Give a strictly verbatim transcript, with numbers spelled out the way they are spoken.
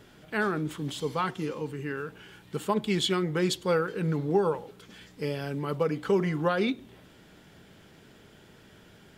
Aaron from Slovakia over here, the funkiest young bass player in the world. And my buddy Cody Wright,